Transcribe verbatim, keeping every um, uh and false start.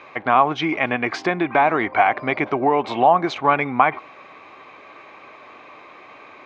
Technology and an extended battery pack make it the world's longest running micro